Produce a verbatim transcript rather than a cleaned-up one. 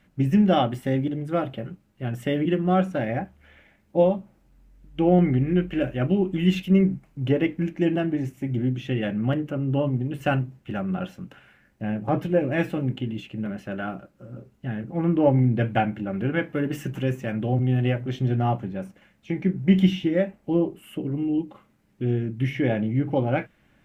Bizim de abi sevgilimiz varken, yani sevgilim varsa eğer, o doğum gününü plan ya bu ilişkinin gerekliliklerinden birisi gibi bir şey yani. Manitanın doğum gününü sen planlarsın. Yani hatırlıyorum en sonki ilişkimde mesela, e, yani onun doğum gününü de ben planlıyorum. Hep böyle bir stres, yani doğum günleri yaklaşınca ne yapacağız? Çünkü bir kişiye o sorumluluk e, düşüyor, yani yük olarak